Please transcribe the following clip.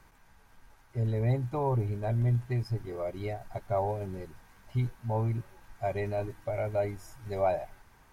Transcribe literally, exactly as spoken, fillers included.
El evento originalmente se llevaría a cabo en el T-Mobile Arena de Paradise, Nevada.